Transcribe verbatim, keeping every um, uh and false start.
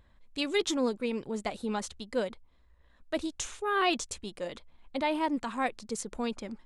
The original agreement was that he must be good. But he tried to be good, and I hadn't the heart to disappoint him.